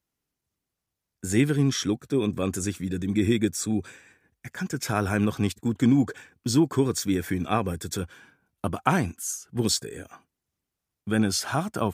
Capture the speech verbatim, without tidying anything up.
Severin schluckte und wandte sich wieder dem Gehege zu. Er kannte Thalheim noch nicht gut genug, so kurz wie er für ihn arbeitete, aber eins wusste er: Wenn es hart auf